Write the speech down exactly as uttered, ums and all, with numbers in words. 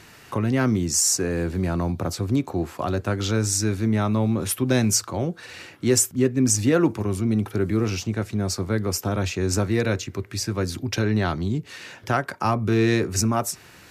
szkoleniami, z wymianą pracowników, ale także z wymianą studencką. Jest jednym z wielu porozumień, które Biuro Rzecznika Finansowego stara się zawierać i podpisywać z uczelniami, tak aby wzmacniać